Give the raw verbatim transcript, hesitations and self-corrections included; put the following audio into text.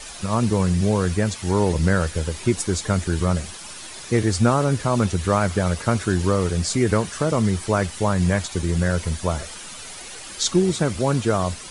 an ongoing war against rural America that keeps this country running. It is not uncommon to drive down a country road and see a "Don't Tread on Me" flag flying next to the American flag. Schools have one job: